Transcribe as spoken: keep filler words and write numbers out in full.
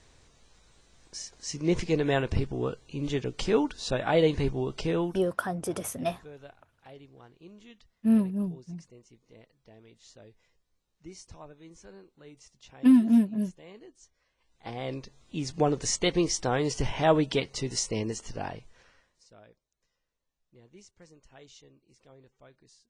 significant amount of people were injured or killed. So eighteen people were killed. いう感じですね。Further eighty-one injured and it caused extensive da damage. So this type of incident leads to changes in standards and is one of the stepping stones to how we get to the standards today. So now this presentation is going to focus